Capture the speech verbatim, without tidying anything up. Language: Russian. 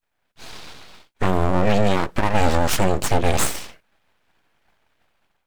Меня привязывался интерес.